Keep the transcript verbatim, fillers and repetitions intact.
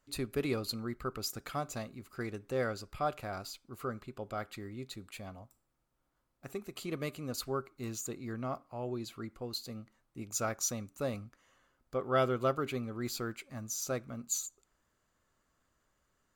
YouTube videos and repurpose the content you've created there as a podcast, referring people back to your YouTube channel. I think the key to making this work is that you're not always reposting the exact same thing, but rather leveraging the research and segments